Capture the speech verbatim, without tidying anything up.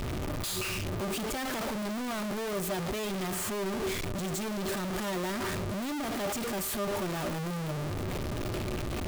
Ukitaka kununua nguo za bei nafuu jijini Kampala, nenda katika soko la Uhuru.